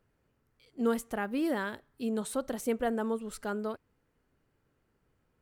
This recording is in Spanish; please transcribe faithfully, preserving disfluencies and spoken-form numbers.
nuestra vida y nosotras siempre andamos buscando